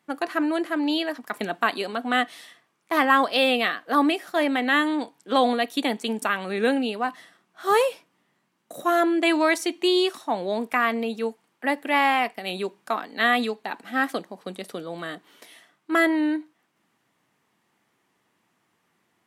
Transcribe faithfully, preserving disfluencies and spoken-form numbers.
แล้วก็ทำนู่นทำนี่แล้วกับศิลปะเยอะมากๆแต่เราเองอ่ะเราไม่เคยมานั่งลงและคิดอย่างจริงจังเลยเรื่องนี้ว่าเฮ้ยความ diversity ของวงการในยุคแรกๆในยุคก่อนหน้ายุคแบบห้าสิบ หกสิบ เจ็ดสิบลงมามัน